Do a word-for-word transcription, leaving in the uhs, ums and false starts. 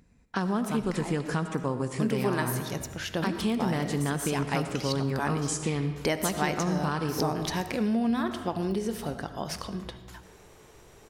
I want people to feel comfortable with who they are. I can't imagine not being comfortable in your own skin, like your own body. Der zweite Sonntag im Monat, warum diese Folge rauskommt.